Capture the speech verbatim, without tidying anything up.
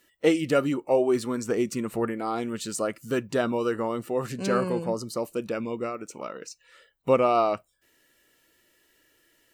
A E W always wins the eighteen to forty-nine, which is like the demo they're going for. Jericho mm. calls himself the demo god. It's hilarious. But uh,